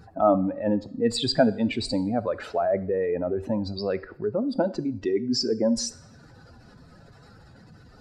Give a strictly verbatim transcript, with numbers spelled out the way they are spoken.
Um, and it's, it's just kind of interesting. We have like Flag Day and other things. I was like, were those meant to be digs against